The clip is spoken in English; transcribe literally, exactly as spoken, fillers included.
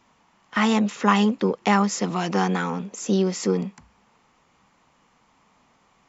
I Am Flying to El Salvador now See YOU Soon